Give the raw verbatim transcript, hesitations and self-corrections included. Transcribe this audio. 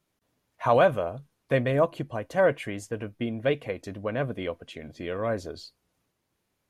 However, they may occupy territories that have been vacated whenever the opportunity arises.